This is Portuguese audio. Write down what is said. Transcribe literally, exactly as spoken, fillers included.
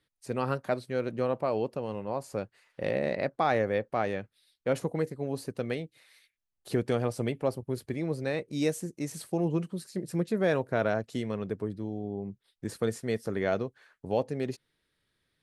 sendo arrancados de hora, de uma hora pra outra, mano. Nossa, é, é paia, velho, é paia. Eu acho que eu comentei com você também que eu tenho uma relação bem próxima com os primos, né? E esses, esses foram os únicos que se se mantiveram, cara, aqui, mano, depois do, desse falecimento, tá ligado? Volta e meia eles